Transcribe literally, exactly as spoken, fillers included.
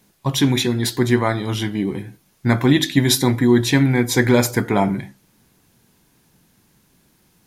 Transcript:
"Oczy mu się niespodziewanie ożywiły, na policzki wystąpiły ciemne, ceglaste plamy."